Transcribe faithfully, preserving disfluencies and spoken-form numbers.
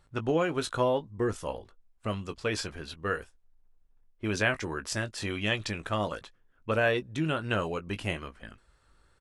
The boy was called Berthold, from the place of his birth. He was afterward sent to Yankton College, but I do not know what became of him.